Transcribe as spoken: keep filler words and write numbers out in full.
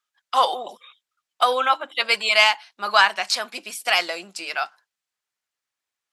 O u o uno potrebbe dire: "Ma guarda c'è un pipistrello in giro".